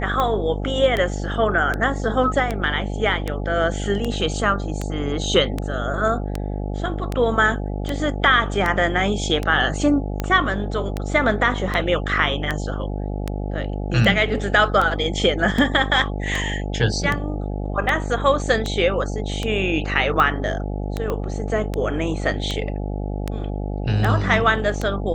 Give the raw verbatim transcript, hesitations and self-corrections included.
然后我毕业的时候呢，那时候在马来西亚有的私立学校其实选择算不多吗？就是大家的那一些吧。现厦门中厦门大学还没有开那时候，对，你大概就知道多少年前了。确实。像我那时候升学，我是去台湾的，所以我不是在国内升学。嗯，然后台湾的生活